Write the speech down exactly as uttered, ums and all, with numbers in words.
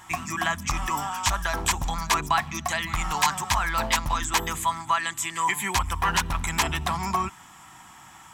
thing you like you do. So that to um boy bad you tell you know. And to all of them boys with the from Valentino. If you want a brother talking in the tumble.